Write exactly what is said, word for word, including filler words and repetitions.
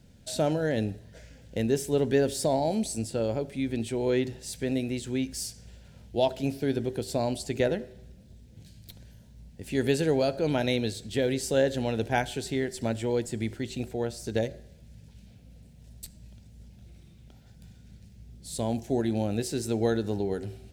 summer and in this little bit of Psalms, and so I hope you've enjoyed spending these weeks walking through the book of Psalms together. If you're a visitor, welcome. My name is Jody Sledge. I'm one of the pastors here. It's my joy to be preaching for us today. Psalm forty-one. This is the word of the Lord.